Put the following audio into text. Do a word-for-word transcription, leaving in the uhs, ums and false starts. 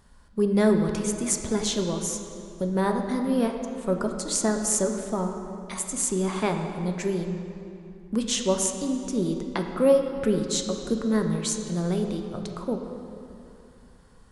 We know what his displeasure was when Madame Henriette forgot herself so far as to see a hen in a dream, which was indeed a great breach of good manners in a lady of the court.